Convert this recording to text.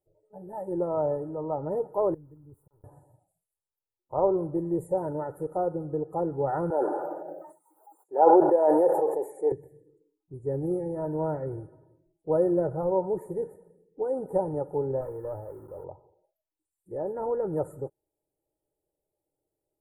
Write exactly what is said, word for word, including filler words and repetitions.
أن لا إله إلا الله ما هي قول باللسان، قول باللسان واعتقاد بالقلب وعمل. لا بد أن يترك الشرك بجميع أنواعه، وإلا فهو مشرك وإن كان يقول لا إله إلا الله، لأنه لم يصدق